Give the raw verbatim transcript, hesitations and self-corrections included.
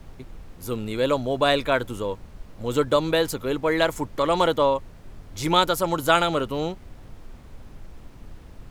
जमनीवेलो mobile काड तुजो. म्हजो dumbbell सकयल पडल्यार फुट्टलो मरे तो. जिमांत आसा म्हूण जाणा मरे तूं?